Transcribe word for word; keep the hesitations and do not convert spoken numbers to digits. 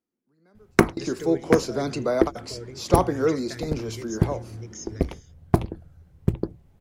Take your full course of antibiotics. Stopping early is dangerous for your health.